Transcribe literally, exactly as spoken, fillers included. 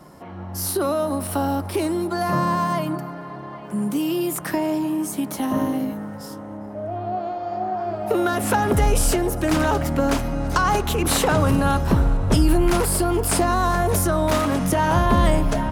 So fucking blind in these crazy times. My foundation's been rocked, but I keep showing up, even though sometimes I wanna die.